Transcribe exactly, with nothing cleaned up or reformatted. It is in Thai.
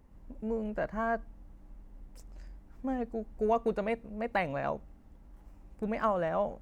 มึงแต่ถ้าไม่กูกูว่ากูจะไม่ไม่แต่งแล้วกูไม่เอาแล้ว